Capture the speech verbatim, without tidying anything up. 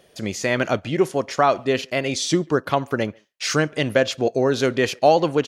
sesame salmon, a beautiful trout dish, and a super comforting shrimp and vegetable orzo dish, all of which